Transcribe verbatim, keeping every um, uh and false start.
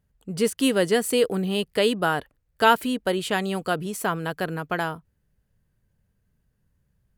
جس کی وجہ سے انہیں کئی بار کافی پریشانیوں کا بھی سامنا کرنا پڑا ۔